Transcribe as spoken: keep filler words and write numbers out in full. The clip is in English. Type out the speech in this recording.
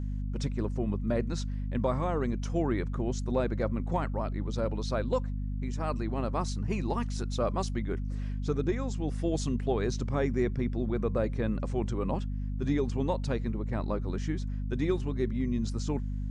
particular form of madness, and by hiring a Tory, of course, the Labor government quite rightly was able to say, look, he's hardly one of us and he likes it, so it must be good. So the deals will force employers to pay their people whether they can afford to or not. The deals will not take into account local issues. The deals will give unions the sort